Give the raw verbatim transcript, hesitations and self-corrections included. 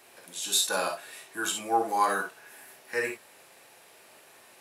It's just, uh, here's more water heading